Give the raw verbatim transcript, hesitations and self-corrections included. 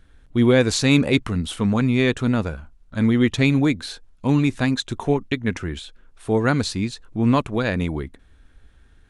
We wear the same aprons from one year to another, and we retain wigs, only thanks to court dignitaries, for Ramesses will not wear any wig.